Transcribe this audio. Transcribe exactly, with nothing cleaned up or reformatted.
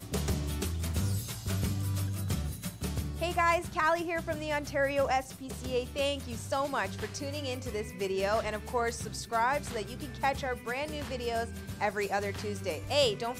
Hey guys, Callie here from the Ontario S P C A. Thank you so much for tuning into this video, and of course subscribe so that you can catch our brand new videos every other Tuesday. Hey, don't